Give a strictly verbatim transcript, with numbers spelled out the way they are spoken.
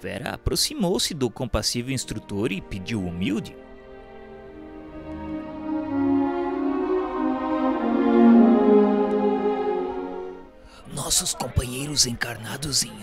Vera aproximou-se do compassivo instrutor e pediu humilde: nossos companheiros encarnados em